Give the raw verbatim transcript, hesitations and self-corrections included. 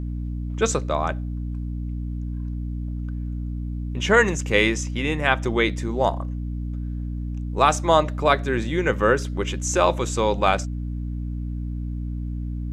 Just a thought. In Sheridan's case, he didn't have to wait too long. Last month, Collector's Universe, which itself was sold last